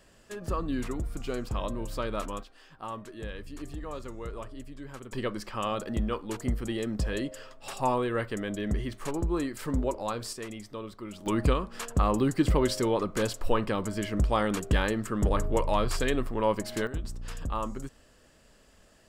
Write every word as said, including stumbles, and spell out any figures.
It's unusual for James Harden, we'll say that much. Um, but yeah, if you, if you guys are like, if you do happen to pick up this card and you're not looking for the M T, highly recommend him. He's probably, from what I've seen, he's not as good as Luka. Uh, Luka's probably still like the best point guard position player in the game from like what I've seen and from what I've experienced. Um, but